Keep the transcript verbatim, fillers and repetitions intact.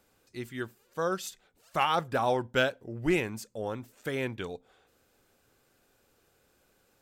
if your first five dollar bet wins on FanDuel.